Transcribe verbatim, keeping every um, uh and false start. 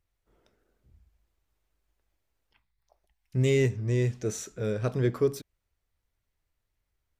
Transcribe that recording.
Nee, nee, das äh, hatten wir kurz